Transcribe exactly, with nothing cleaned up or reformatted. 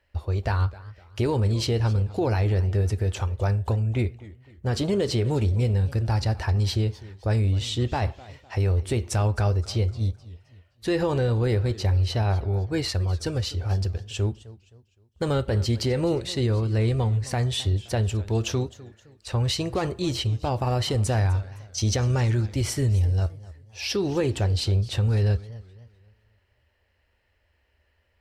回答，给我们一些他们过来人的这个闯关攻略。那今天的节目里面呢，跟大家谈一些关于失败还有最糟糕的建议。最后呢，我也会讲一下我为什么这么喜欢这本书。那么本集节目是由雷蒙三十赞助播出。从新冠疫情爆发到现在啊，即将迈入第四年了，数位转型成为了